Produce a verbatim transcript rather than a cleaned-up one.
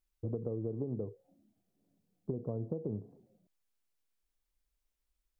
of the browser window. Click on Settings.